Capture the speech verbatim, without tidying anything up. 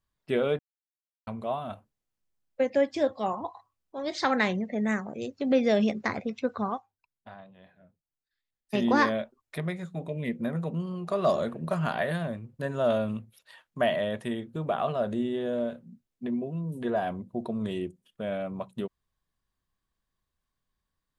Chứ không có à. Quê tôi chưa có, không biết sau này như thế nào ấy, chứ bây giờ hiện tại thì chưa có. À vậy hả? Hay Thì quá. ờ, cái mấy cái khu công nghiệp này nó cũng có lợi cũng có hại á, nên là mẹ thì cứ bảo là đi ờ, đi muốn đi làm khu công nghiệp, ờ, mặc dù